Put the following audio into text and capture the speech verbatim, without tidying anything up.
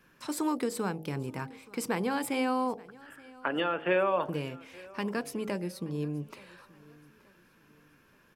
서승호 교수와 함께합니다. 교수님 안녕하세요. 안녕하세요. 네, 반갑습니다, 교수님.